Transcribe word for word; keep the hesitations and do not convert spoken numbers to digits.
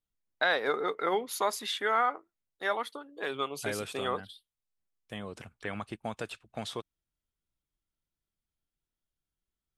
É, eu, eu, eu só assisti a Yellowstone mesmo, eu não A sei se tem Yellowstone, né? outros. Tem outra. Tem uma que conta, tipo, como se